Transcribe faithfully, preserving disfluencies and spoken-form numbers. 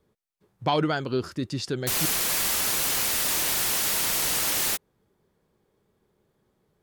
Boudewijnbrug, dit is de Mac.